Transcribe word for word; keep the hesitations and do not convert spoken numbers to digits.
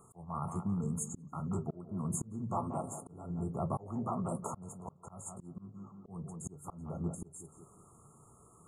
formatigen Mainstream-Angeboten und sind in Bamberg gelandet. Aber auch in Bamberg kann es Podcasts geben und wir fangen damit jetzt